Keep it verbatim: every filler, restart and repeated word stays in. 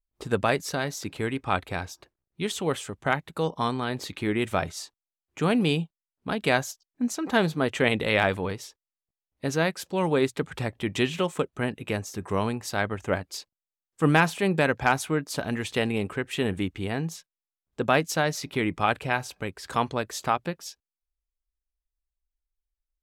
to the Bite-Sized Security Podcast, your source for practical online security advice. Join me, my guests, and sometimes my trained A I voice, as I explore ways to protect your digital footprint against the growing cyber threats. From mastering better passwords to understanding encryption and V P Ns, the Bite-Sized Security Podcast breaks complex topics